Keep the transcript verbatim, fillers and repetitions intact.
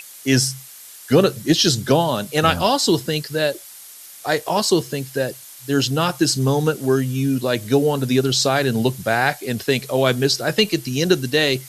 is gonna, it's just gone. And yeah. I also think that, I also think that there's not this moment where you like go on to the other side and look back and think, oh, I missed. I think at the end of the day,